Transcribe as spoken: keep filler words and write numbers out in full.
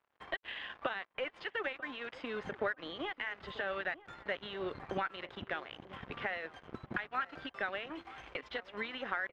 But it's just a way for you to support me and to show that, that you want me to keep going, because I want to keep going. It's just really hard